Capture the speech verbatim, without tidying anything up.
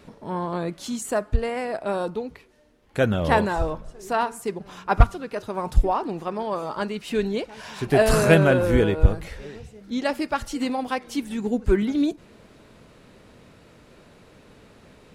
euh, qui s'appelait euh, donc Kanaor. Kanaor. Ça, c'est bon. À partir de quatre-vingt-trois, donc vraiment euh, un des pionniers. C'était euh, très mal vu à l'époque. Il a fait partie des membres actifs du groupe Limite.